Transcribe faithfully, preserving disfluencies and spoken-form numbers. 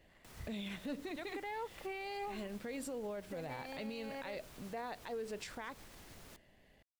Yo creo que. And praise the Lord for that. I mean, I that I was attracted.